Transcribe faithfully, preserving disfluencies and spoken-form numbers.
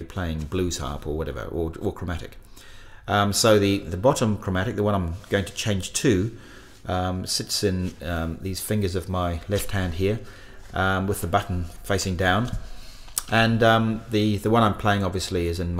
playing blues harp or whatever, or, or chromatic. Um, so the, the bottom chromatic, the one I'm going to change to, um, sits in um, these fingers of my left hand here, um, with the button facing down. And um, the, the one I'm playing obviously is in